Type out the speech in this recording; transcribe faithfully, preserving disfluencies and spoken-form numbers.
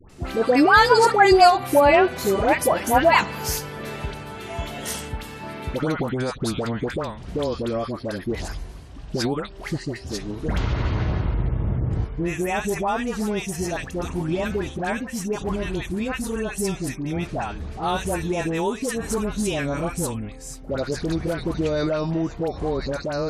Bagaimana sepertinya upaya surat berharap? Pero con que explicamos un poco, todo te lo va a contar en pieza. ¿Seguro? Seguro. Desde hace varios meses el actor Julián Beltrán decidió ponerle fin a su relación sentimental. Hasta el día de hoy se desconocían las razones. Para que este Beltrán que yo he hablado muy poco, he tratado